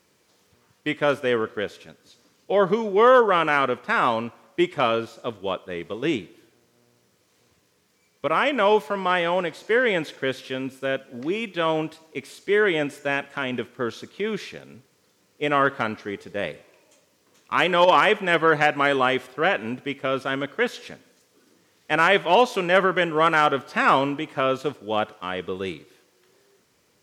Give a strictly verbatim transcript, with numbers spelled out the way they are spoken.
because they were Christians, or who were run out of town because of what they believe. But I know from my own experience, Christians, that we don't experience that kind of persecution in our country today. I know I've never had my life threatened because I'm a Christian. And I've also never been run out of town because of what I believe.